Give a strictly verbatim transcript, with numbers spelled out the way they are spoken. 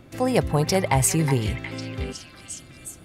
fully appointed S U V.